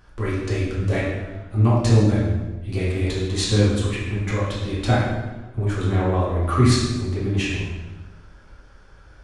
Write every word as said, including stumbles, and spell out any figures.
Breathe deep, and then, and not till then, you gave ear to the disturbance which had interrupted the attack, and which was now rather increasing than diminishing.